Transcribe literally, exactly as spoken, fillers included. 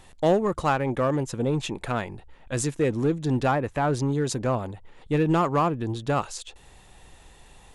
All were clad in garments of an ancient kind, as if they had lived and died a thousand years agone, yet had not rotted into dust.